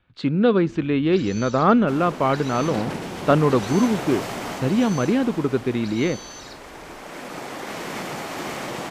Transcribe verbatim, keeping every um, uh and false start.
சின்ன வயசுலேயே என்னதான் நல்லா பாடினாலும் தன்னோட குருவுக்கு சரியா மரியாதை கொடுக்க தெரியலையே.